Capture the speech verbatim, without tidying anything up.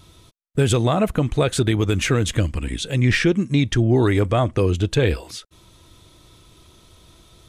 There's a lot of complexity with insurance companies, and you shouldn't need to worry about those details.